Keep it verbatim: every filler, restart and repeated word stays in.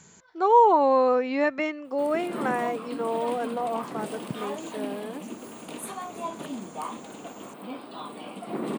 No, you have been going like, you know, a lot of other places.